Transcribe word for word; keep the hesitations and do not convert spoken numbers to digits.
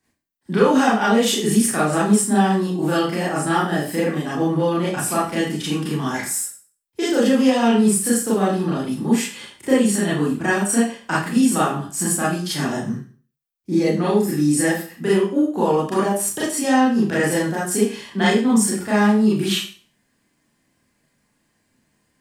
Dlouhán Aleš získal zaměstnání u velké a známé firmy na bonbóny a sladké tyčinky Mars. Je to žoviální, zcestovaný mladý muž, který se nebojí práce a k výzvám se staví čelem. Jednou z výzev byl úkol podat speciální prezentaci na jednom setkání vyš...